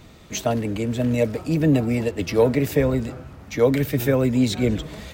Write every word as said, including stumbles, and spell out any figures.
Outstanding games in there, but even the way that the geography, the geography fell of these games,